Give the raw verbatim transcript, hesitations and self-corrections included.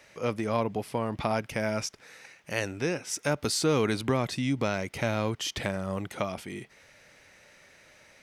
of the Audible Farm podcast, and this episode is brought to you by Couchtown Coffee.